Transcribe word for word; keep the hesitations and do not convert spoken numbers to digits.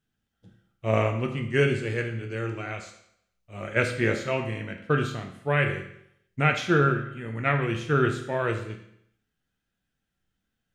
Um, looking good as they head into their last uh, S P S L game at Curtis on Friday. Not sure, you know, we're not really sure as far as the